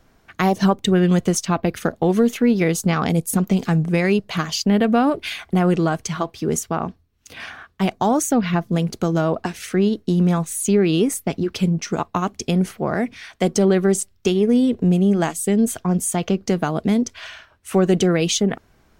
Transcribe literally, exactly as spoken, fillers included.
I have helped women with this topic for over three years now, and it's something I'm very passionate about, and I would love to help you as well. I also have linked below a free email series that you can opt in for that delivers daily mini lessons on psychic development for the duration